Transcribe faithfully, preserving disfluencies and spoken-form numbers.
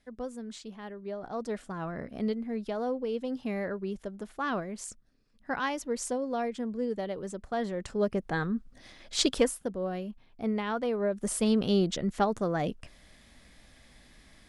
her bosom she had a real elderflower, and in her yellow waving hair a wreath of the flowers. Her eyes were so large and blue that it was a pleasure to look at them. She kissed the boy, and now they were of the same age and felt alike.